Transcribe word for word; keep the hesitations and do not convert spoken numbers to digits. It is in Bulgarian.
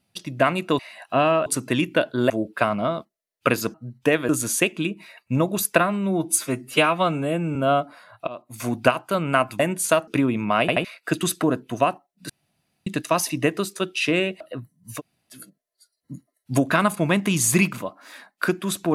данните от сателита Лев вулкана през девет засекли много странно оцветяване на водата над Венца, април и май, като според това това свидетелства, че вулкана в момента изригва, като според